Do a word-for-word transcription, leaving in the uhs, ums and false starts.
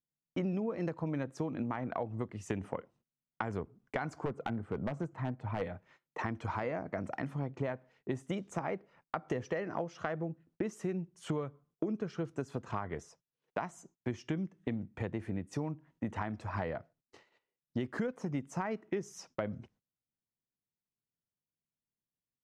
in, nur in der Kombination in meinen Augen wirklich sinnvoll. Also, ganz kurz angeführt, was ist Time to Hire? Time to Hire, ganz einfach erklärt, ist die Zeit ab der Stellenausschreibung bis hin zur Unterschrift des Vertrages. Das bestimmt im, per Definition die Time to Hire. Je kürzer die Zeit ist beim